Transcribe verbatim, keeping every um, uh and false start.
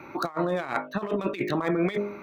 ครั้งเลยอ่ะถ้ารถมันติดทำไมมึงไม่